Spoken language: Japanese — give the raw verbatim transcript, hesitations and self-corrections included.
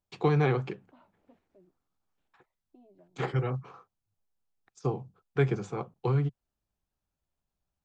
聞こえないわけ。あ、確かに。いいじゃん。だから、そう。だけどさ、泳ぎ